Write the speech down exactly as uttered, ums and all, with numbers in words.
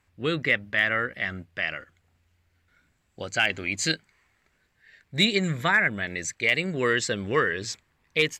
will get better and better. 我再读一次。The environment is getting worse and worse. It's